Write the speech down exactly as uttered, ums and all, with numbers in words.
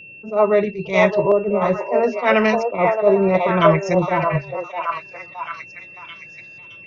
already began to organize tennis tournaments while studying economics in Ghana.